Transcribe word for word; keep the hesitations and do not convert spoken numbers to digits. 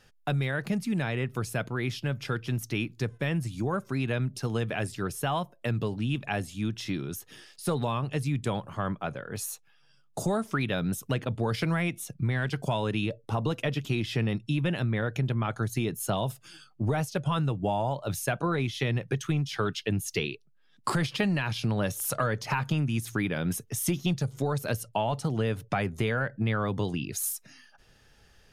Americans United for Separation of Church and State defends your freedom to live as yourself and believe as you choose, so long as you don't harm others. Core freedoms like abortion rights, marriage equality, public education, and even American democracy itself rest upon the wall of separation between church and state. Christian nationalists are attacking these freedoms, seeking to force us all to live by their narrow beliefs.